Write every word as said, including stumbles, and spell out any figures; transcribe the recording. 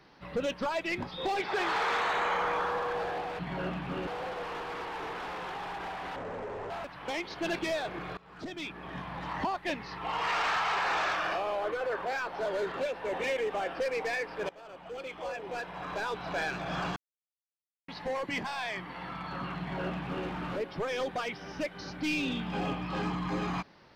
To the driving, Boysen! It's Bankston again. Timmy, Hawkins. Oh, another pass that was just a beauty by Timmy Bankston, about a twenty-five foot bounce pass. Four behind. They trail by sixteen.